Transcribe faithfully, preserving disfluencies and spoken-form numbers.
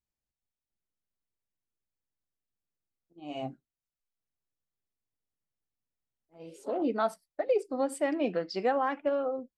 É, é isso aí. Nossa, fico feliz por você, amiga. Diga lá que eu